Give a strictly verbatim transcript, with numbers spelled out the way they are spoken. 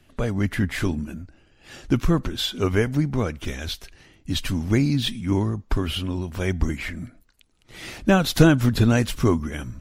by Richard Schulman. The purpose of every broadcast is to raise your personal vibration. Now it's time for tonight's program.